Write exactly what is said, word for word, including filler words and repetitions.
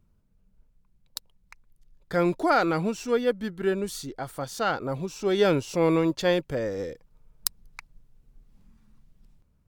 Kanko a n'ahosuo yɛ bibire no si afasa a n'ahosuo yɛ nson no nkyɛn pɛɛ.